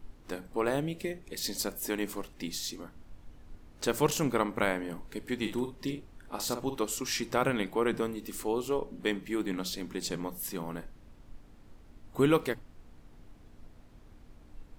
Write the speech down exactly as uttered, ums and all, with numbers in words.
polemiche e sensazioni fortissime. C'è forse un gran premio che più di tutti ha saputo suscitare nel cuore di ogni tifoso ben più di una semplice emozione. Quello che